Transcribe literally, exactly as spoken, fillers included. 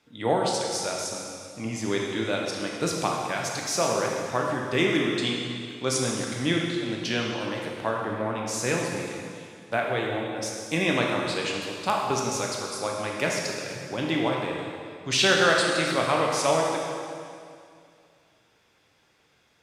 your success. And an easy way to do that is to make this podcast accelerate a part of your daily routine. Listen in your commute, in the gym, or make it part of your morning sales meeting. That way you won't miss any of my conversations with top business experts like my guest today, Wendy Whitehaven, who shared her expertise about how to accelerate the